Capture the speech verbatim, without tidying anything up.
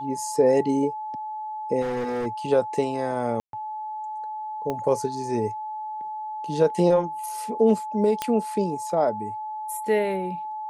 de série é, que já tenha, como posso dizer, que já tenha um, meio que um fim, sabe? Sei.